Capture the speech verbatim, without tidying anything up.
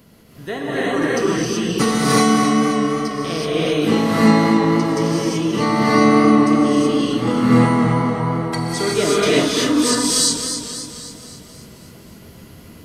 Then we're going to do C, to A, to C, to E. So again, we get two